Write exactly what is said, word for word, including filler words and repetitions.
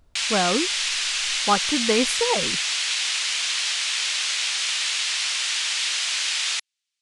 Well, what did they say?